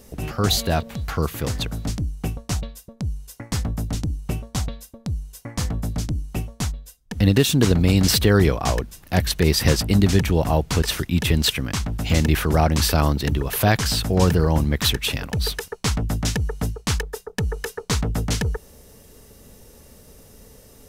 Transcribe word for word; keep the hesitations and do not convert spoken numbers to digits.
per step per filter. In addition to the main stereo out, Xbase has individual outputs for each instrument, handy for routing sounds into effects or their own mixer channels.